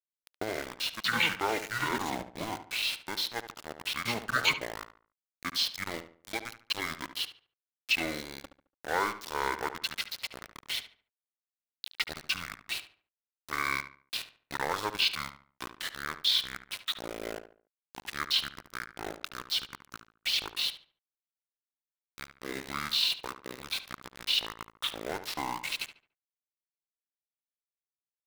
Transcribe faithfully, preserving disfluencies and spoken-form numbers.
Oh, it's the tears about better or worse. That's not the conversation in my mind. It's, you know, let me tell you this. So, I've had, I've been teaching for twenty years. twenty-two years. And when I have a student that can't seem to draw, or can't seem to think well, can't seem to think precise, always, I always give them the assignment, draw it first,